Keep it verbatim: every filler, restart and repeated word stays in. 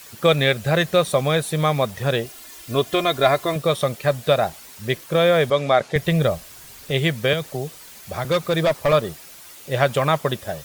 ଏକ ନିର୍ଦ୍ଧାରିତ ସମୟ ସୀମା ମଧ୍ୟରେ ନୂତନ ଗ୍ରାହକଙ୍କ ସଂଖ୍ୟା ଦ୍ୱାରା ବିକ୍ରୟ ଏବଂ ମାର୍କେଟିଂର ଏହି ବ୍ୟୟକୁ ଭାଗ କରିବା ଫଳରେ ଏହା ଜଣାପଡ଼ିଥାଏ ।